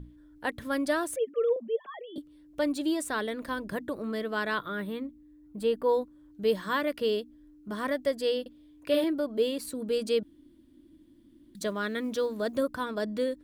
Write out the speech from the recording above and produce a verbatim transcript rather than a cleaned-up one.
अठवंजाहु सैकिड़ो बिहारी पंजवीह सालनि खां घटि उमिरि वारा आहिनि, जेको बिहार खे भारत जे कंहिं बि ॿिए सूबे जे जवाननि जो वधि खां वधि